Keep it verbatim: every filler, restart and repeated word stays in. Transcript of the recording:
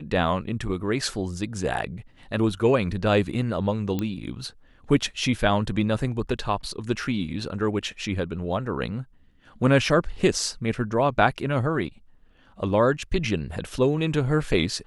down into a graceful zigzag, and was going to dive in among the leaves, which she found to be nothing but the tops of the trees under which she had been wandering, when a sharp hiss made her draw back in a hurry. A large pigeon had flown into her face